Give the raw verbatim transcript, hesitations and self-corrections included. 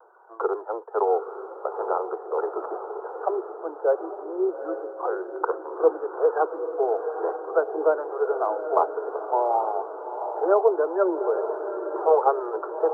그런 형태로 생각한 것이 노래극이었습니다. 삼십 분짜리 미니 뮤지컬. 그럼 이제 대사도 있고, 네. 그러니까 중간에 노래도 나오고. 맞습니다. 어, 배역은 몇 명인 거예요? 총 한